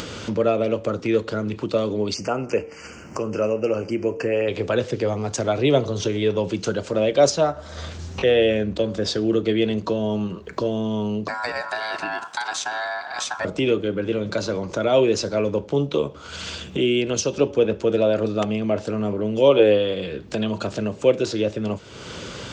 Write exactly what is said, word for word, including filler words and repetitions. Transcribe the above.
temporada en los partidos que han disputado como visitantes contra dos de los equipos que, que parece que van a estar arriba. Han conseguido dos victorias fuera de casa, eh, entonces seguro que vienen con, con partido que perdieron en casa con Zarauz y de sacar los dos puntos. Y nosotros, pues después de la derrota también en Barcelona por un gol, eh, tenemos que hacernos fuertes, seguir haciéndonos